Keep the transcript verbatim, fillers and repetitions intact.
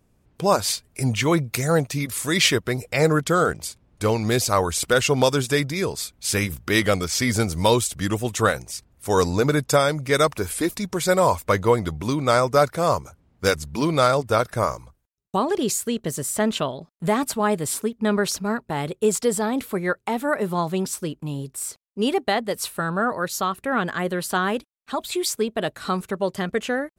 Plus, enjoy guaranteed free shipping and returns. Don't miss our special Mother's Day deals. Save big on the season's most beautiful trends. For a limited time, get up to fifty percent off by going to Blue Nile dot com. That's Blue Nile dot com. Quality sleep is essential. That's why the Sleep Number Smart Bed is designed for your ever-evolving sleep needs. Need a bed that's firmer or softer on either side? Helps you sleep at a comfortable temperature?